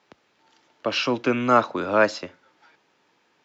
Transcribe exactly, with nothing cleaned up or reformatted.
пошел ты нахуй гаси